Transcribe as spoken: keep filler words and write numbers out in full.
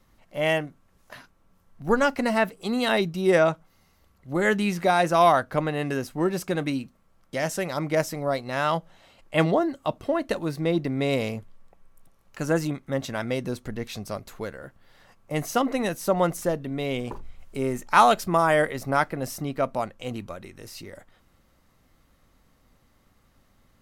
And we're not going to have any idea where these guys are coming into this. We're just going to be guessing. I'm guessing right now. And one a point that was made to me, because as you mentioned, I made those predictions on Twitter. And something that someone said to me is Alex Meyer is not going to sneak up on anybody this year.